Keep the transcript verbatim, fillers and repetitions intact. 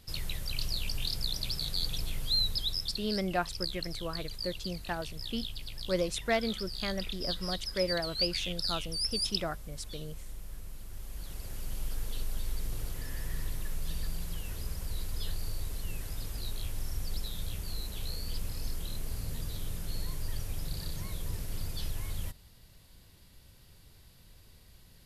Steam and dust were driven to a height of thirteen thousand feet, where they spread into a canopy of much greater elevation, causing pitchy darkness beneath.